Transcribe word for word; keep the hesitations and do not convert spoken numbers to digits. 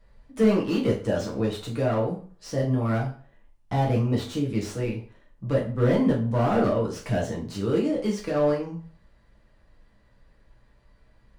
"Dame Edith doesn't wish to go," said Nora, adding mischievously, "but Brenda Barlow's cousin Julia is going."